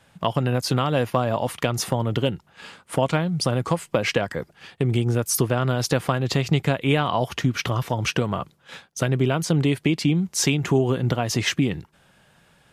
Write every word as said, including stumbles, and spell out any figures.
Auch in der Nationalelf war er oft ganz vorne drin. Vorteil, seine Kopfballstärke. Im Gegensatz zu Werner ist der feine Techniker eher auch Typ Strafraumstürmer. Seine Bilanz im D F B-Team: zehn Tore in dreißig Spielen.